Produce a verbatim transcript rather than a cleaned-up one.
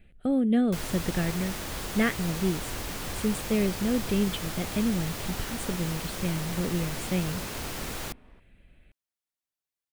"Oh no," said the gardener, "not in the least, since there is no danger that anyone can possibly understand what we are saying."